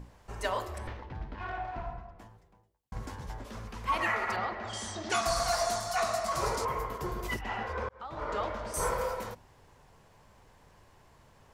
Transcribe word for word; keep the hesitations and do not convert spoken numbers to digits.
Dog. Pedigree dog. Old dogs.